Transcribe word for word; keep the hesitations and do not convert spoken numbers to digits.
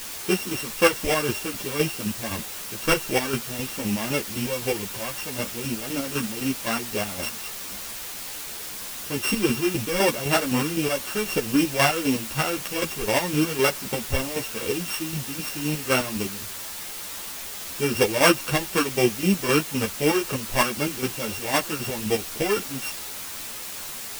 This is a freshwater circulation pump. The freshwater tank from Monnet will hold approximately one hundred eighty-five gallons. When she was rebuilt, I had a marine electrician rewire the entire clutch with all new electrical panels for A C, D C, and grounding. There's a large, comfortable V-berth in the forward compartment which has lockers on both port and